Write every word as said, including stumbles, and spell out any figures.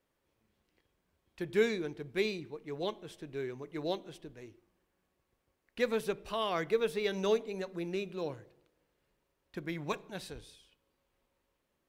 to do and to be what you want us to do and what you want us to be. Give us the power, give us the anointing that we need, Lord, to be witnesses